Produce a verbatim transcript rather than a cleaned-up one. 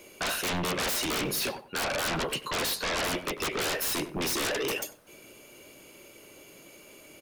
affondò nel silenzio, narrando piccole storie di pettegolezzi miserabili.